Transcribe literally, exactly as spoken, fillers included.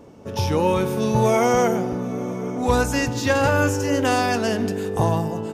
A joyful world, was it just an island all